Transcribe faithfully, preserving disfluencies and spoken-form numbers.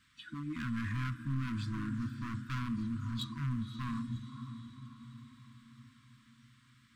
Three and a half years there before finding his own son.